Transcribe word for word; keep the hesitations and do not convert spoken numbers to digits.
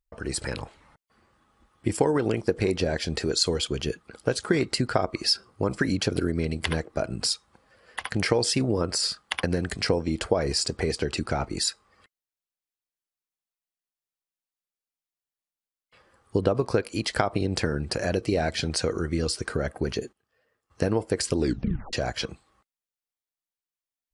Properties panel. Before we link the page action to its source widget, let's create two copies, one for each of the remaining Connect buttons. Control C once, and then Control V twice to paste our two copies. We'll double-click each copy in turn to edit the action so it reveals the correct widget. Then we'll fix the label action.